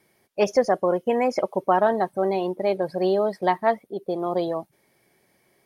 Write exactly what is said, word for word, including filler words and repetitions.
Estos aborígenes ocuparon la zona entre los ríos Lajas y Tenorio.